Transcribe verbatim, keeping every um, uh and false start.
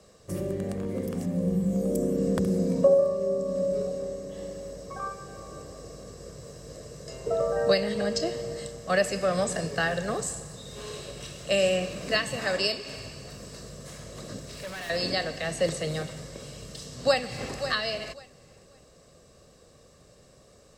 Buenas noches, ahora sí podemos sentarnos. Eh, gracias, Gabriel. Qué maravilla lo que hace el Señor. Bueno, a ver.